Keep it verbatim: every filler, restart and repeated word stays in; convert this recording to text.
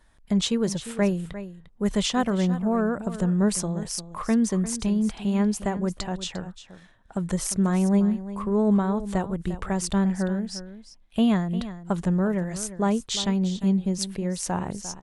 and she was afraid, with a shuddering horror of the merciless, crimson-stained hands that would touch her, of the smiling, cruel mouth that would be pressed on hers, and of the murderous light shining in his fierce eyes.